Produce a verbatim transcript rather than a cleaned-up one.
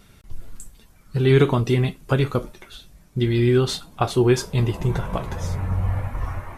El libro contiene varios capítulos, divididos a su vez en distintas partes.